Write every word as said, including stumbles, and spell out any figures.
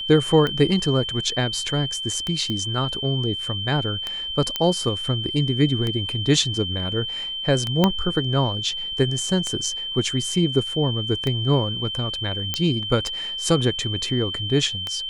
Therefore, the intellect which abstracts the species not only from matter, but also from the individuating conditions of matter, has more perfect knowledge than the senses, which receive the form of the thing known without matter indeed, but subject to material conditions.